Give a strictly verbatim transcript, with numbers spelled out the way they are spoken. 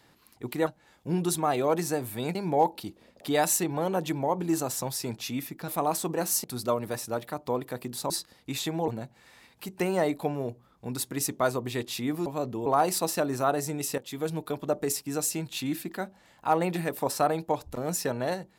Eu queria um dos maiores eventos em M O C, que é a Semana de Mobilização Científica, falar sobre assuntos da Universidade Católica aqui do Salvador e estimular, né? Que tem aí como um dos principais objetivos, Salvador, lá e socializar as iniciativas no campo da pesquisa científica, além de reforçar a importância, né,